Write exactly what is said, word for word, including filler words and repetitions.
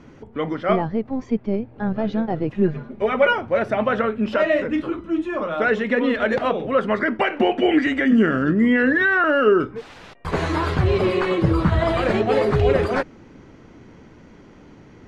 Langue gauche. La réponse était un vagin avec le vent. Ouais, voilà, voilà, c'est un vagin, une chatte. Allez, des trucs plus durs là. Ça, j'ai gagné. Allez, hop, oh là, je mangerai pas de bonbons, j'ai gagné. Allez, allez, allez.